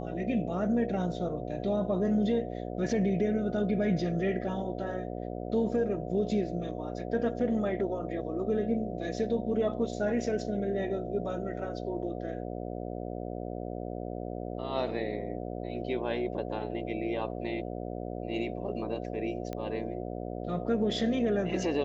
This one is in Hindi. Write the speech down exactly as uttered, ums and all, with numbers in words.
हाँ, लेकिन बाद में ट्रांसफर होता है। तो आप अगर मुझे वैसे डिटेल में बताओ कि भाई जनरेट कहाँ होता है, तो फिर वो चीज मैं मान सकता था, फिर माइटोकॉन्ड्रिया बोलोगे। लेकिन वैसे तो पूरी आपको सारी सेल्स में मिल जाएगा क्योंकि बाद में ट्रांसपोर्ट होता है। अरे थैंक यू भाई, बताने के लिए आपने मेरी बहुत मदद करी इस बारे में। तो आपका क्वेश्चन ही गलत है। ऐसे